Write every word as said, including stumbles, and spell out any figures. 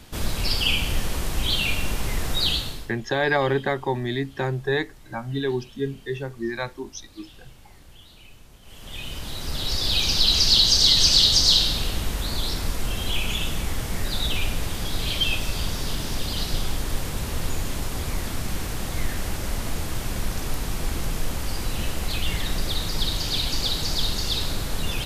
Pentsaera horretako militanteek langile guztien kexak bideratu zituzten.